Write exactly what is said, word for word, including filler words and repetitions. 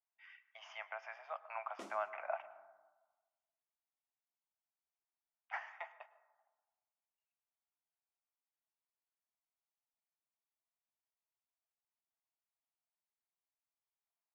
Y siempre haces eso, nunca se te va a enredar.